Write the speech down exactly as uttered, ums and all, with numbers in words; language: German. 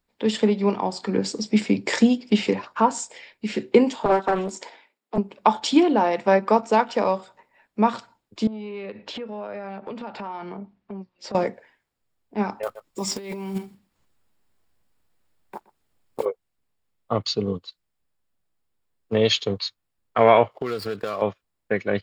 durch Religion ausgelöst ist. Wie viel Krieg, wie viel Hass, wie viel Intoleranz und auch Tierleid, weil Gott sagt ja auch, macht die Tiere euer Untertan und Zeug. Ja, ja. Deswegen. Cool. Absolut. Nee, stimmt. Aber auch cool, dass wir da auf der gleichen